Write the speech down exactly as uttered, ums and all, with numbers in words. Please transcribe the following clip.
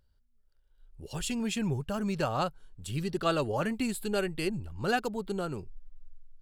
Washing machine motor మీద జీవితకాల warranty ఇస్తున్నారంటే నమ్మలేకపోతున్నాను.